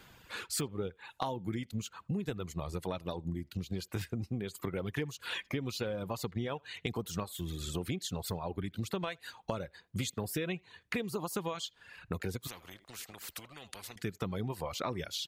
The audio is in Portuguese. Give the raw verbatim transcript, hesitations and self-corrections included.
sobre algoritmos. Muito andamos nós a falar de algoritmos neste, neste programa. Queremos, queremos a vossa opinião, enquanto os nossos ouvintes não são algoritmos também. Ora, visto não serem, queremos a vossa voz. Não quer dizer que os algoritmos no futuro não possam ter também uma voz. Aliás,